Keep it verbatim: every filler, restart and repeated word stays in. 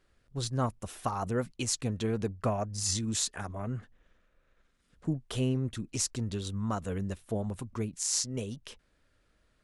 Was not the father of Iskander the god Zeus Ammon, who came to Iskander's mother in the form of a great snake?